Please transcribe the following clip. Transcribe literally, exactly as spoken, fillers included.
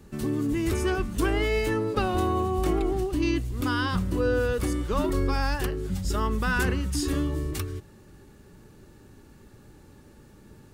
Who needs a rainbow? Eat my words, go find somebody to